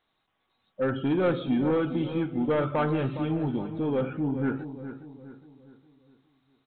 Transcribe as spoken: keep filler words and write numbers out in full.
而随着许多地区不断发现新物种，这个数字